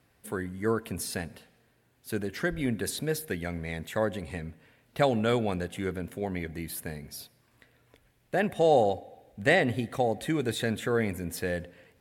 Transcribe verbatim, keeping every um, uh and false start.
for your consent." So the tribune dismissed the young man, charging him, "Tell no one that you have informed me of these things." Then Paul, then he called two of the centurions and said,